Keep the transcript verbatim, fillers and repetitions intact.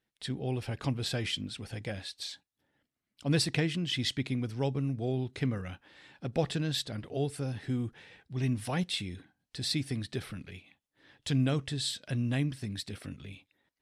to all of her conversations with her guests. On this occasion, she's speaking with Robin Wall Kimmerer, a botanist and author who will invite you to see things differently, to notice and name things differently,